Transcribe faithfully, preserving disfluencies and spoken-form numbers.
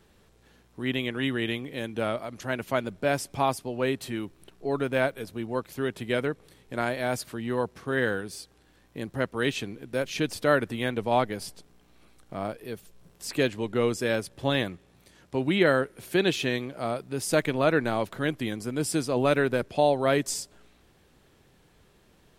reading and rereading, and uh, I'm trying to find the best possible way to order that as we work through it together, and I ask for your prayers in preparation. That should start at the end of August uh, if schedule goes as planned. But we are finishing uh, the second letter now of Corinthians, and this is a letter that Paul writes